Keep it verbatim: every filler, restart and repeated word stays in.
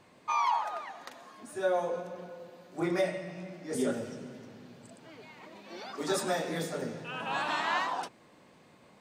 So, we met yesterday. Yes. We just met yesterday.